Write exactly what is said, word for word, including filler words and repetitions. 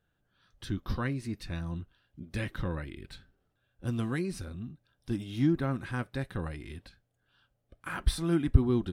to Crazy Town decorated. And the reason that you don't have decorated absolutely bewilders